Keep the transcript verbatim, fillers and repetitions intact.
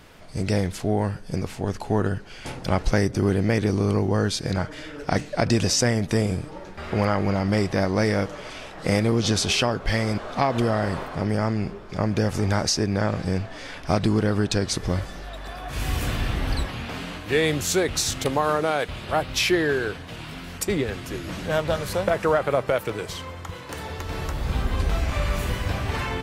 in game four in the fourth quarter, and I played through it and made it a little worse. And I, I, I did the same thing when I when I made that layup, and it was just a sharp pain. I'll be all right. I mean, I'm I'm definitely not sitting out, and I'll do whatever it takes to play. Game six tomorrow night, right here, T N T. You have done the same. Back to wrap it up after this.